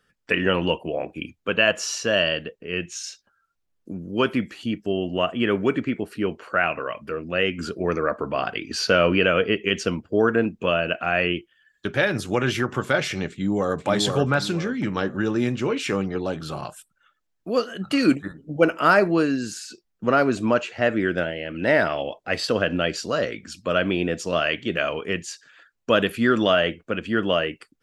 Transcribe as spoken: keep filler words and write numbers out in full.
that you're going to look wonky. But that said, it's what do people, you know, what do people feel prouder of, their legs or their upper body? So, you know, it, it's important, but I... Depends. What is your profession? If you are a bicycle you are, messenger, you, you might really enjoy showing your legs off. Well, dude, when I was when I was much heavier than I am now, I still had nice legs. But I mean, it's like, you know, it's but if you're like, but if you're like